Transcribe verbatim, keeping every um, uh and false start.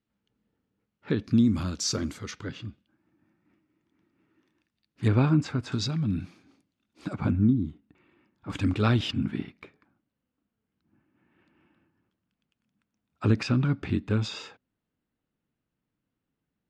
hält niemals sein Versprechen. Wir waren zwar zusammen, aber nie auf dem gleichen Weg. Alexandra Peters,